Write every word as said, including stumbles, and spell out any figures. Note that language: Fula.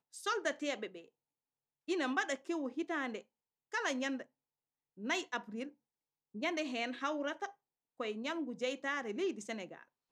soldateɓe ɓe ina mbaɗa kewu hitande kala ñande nayi avril ñande hen hawrata koye ñalngu jeytare leydi Sénégal